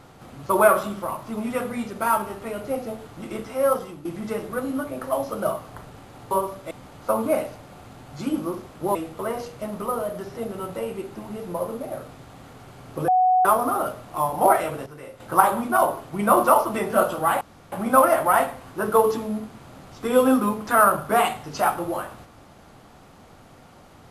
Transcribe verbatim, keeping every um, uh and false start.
So where was she from? See, when you just read your Bible, just pay attention, it tells you, if you just really looking close enough. So yes, Jesus was a flesh and blood descendant of David through his mother Mary. But let's have another, uh, more evidence of that. Because like we know, we know Joseph didn't touch her, right? We know that, right? Let's go to, still in Luke, turn back to chapter one.